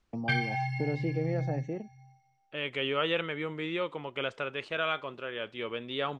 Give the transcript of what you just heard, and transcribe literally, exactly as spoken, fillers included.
movidas. Pero sí, ¿qué me ibas a decir? Eh, que yo ayer me vi un vídeo como que la estrategia era la contraria, tío. Vendía un